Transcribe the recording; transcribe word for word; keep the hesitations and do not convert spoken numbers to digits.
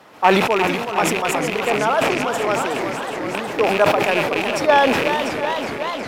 ahli politik masing-masing berikan narasi masing-masing untuk mendapatkan perincian